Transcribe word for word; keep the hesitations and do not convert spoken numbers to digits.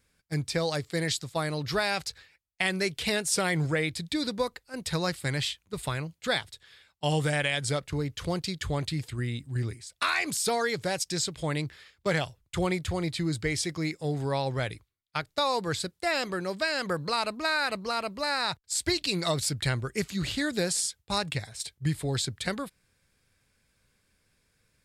until I finish the final draft, and they can't sign Ray to do the book until I finish the final draft. All that adds up to a twenty twenty-three release. I'm sorry if that's disappointing, but hell, twenty twenty-two is basically over already. October, September, November, blah, blah, blah, blah, blah, blah. Speaking of September, if you hear this podcast before September